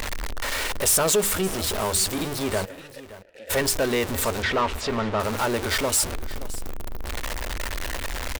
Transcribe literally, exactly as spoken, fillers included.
Es sah so friedlich aus wie in jeder. Fensterläden vor den Schlafzimmern waren alle geschlossen.